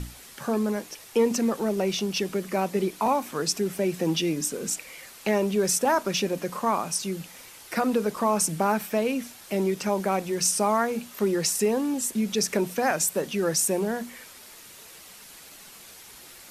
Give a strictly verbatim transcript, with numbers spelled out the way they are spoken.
permanent, intimate relationship with God that he offers through faith in Jesus. And you establish it at the cross. You come to the cross by faith and you tell God you're sorry for your sins. You just confess that you're a sinner.